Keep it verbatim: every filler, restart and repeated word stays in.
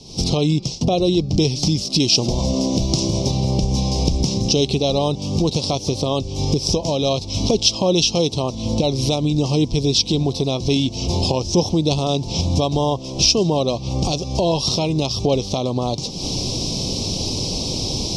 تایی برای بهزیستی شما، جایی که در آن متخصصان به سوالات و چالش‌هایتان در زمینه‌های پزشکی متنوعی پاسخ می‌دهند و ما شما را از آخرین اخبار سلامت